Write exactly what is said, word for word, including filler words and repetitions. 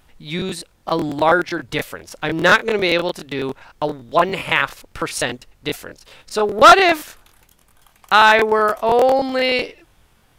use a larger difference. I'm not going to be able to do a one half percent difference. So what if I were only